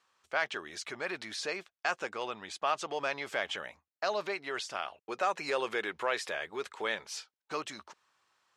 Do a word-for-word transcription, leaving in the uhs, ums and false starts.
Factories committed to safe, ethical, and responsible manufacturing. Elevate your style without the elevated price tag with Quince. Go to